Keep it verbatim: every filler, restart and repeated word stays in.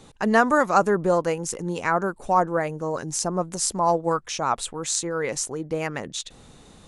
A number of other buildings in the outer quadrangle and some of the small workshops were seriously damaged.